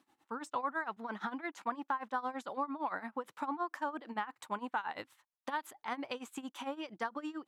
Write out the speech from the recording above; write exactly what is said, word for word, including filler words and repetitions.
First order of one hundred twenty-five dollars or more with promo code M A C twenty-five. That's M A C K W